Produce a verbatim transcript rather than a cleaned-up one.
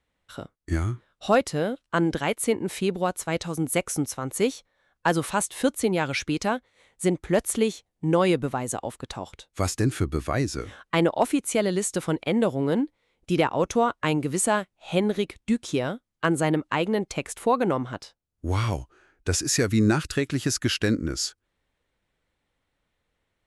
Ja. Heute, am dreizehnten Februar zweitausendsechsundzwanzig, also fast vierzehn Jahre später, sind plötzlich neue Beweise aufgetaucht. Was denn für Beweise? Eine offizielle Liste von Änderungen, die der Autor, ein gewisser Henrik Dukier, an seinem eigenen Text vorgenommen hat. Wow, das ist ja wie ein nachträgliches Geständnis.